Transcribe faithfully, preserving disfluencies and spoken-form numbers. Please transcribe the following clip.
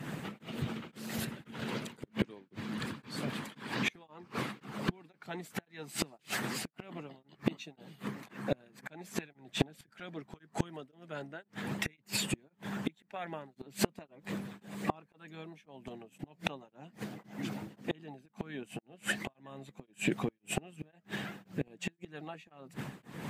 kırk oldu. Şu an burada kanister yazısı var. Scrubber'ımın içine, e, kanisterimin içine Scrubber koyup koymadığımı benden teyit istiyor. İki parmağınızı ıslatarak arkada görmüş olduğunuz noktalara elinizi koyuyorsunuz, parmağınızı koyuyorsunuz ve e, çizgilerin aşağı